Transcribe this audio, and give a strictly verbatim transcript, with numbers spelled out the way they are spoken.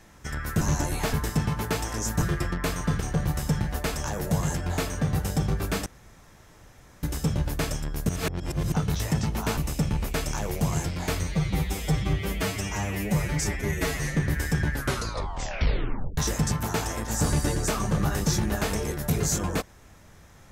I won. Object, I won. I want to be objectified. Something's on my mind tonight. It feels so